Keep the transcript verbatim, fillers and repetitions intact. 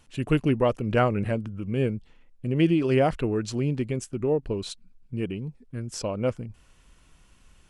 She quickly brought them down and handed them in, and immediately afterwards leaned against the doorpost, knitting, and saw nothing.